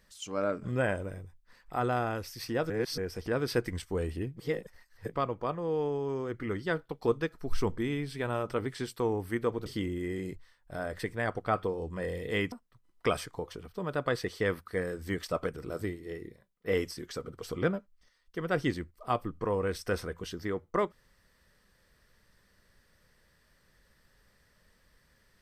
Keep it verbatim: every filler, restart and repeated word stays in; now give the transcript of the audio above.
Σοβαρά. Ναι, ναι, ναι. Αλλά στις χιλιάδες, στα χιλιάδες settings που έχει, είχε πάνω-πάνω επιλογή για το codec που χρησιμοποιείς για να τραβήξεις το βίντεο από το έχει, ε, ξεκινάει από κάτω με έιτ, κλασικό ξέρεις αυτό, μετά πάει σε χεβ διακόσια εξήντα πέντε, δηλαδή έιτς διακόσια εξήντα πέντε πώς το λένε, και μετά αρχίζει Apple ProRes τετρακόσια είκοσι δύο Pro.